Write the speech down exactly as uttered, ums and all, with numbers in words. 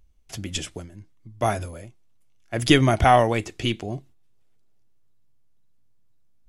to be just women, by the way. I've given my power away to people.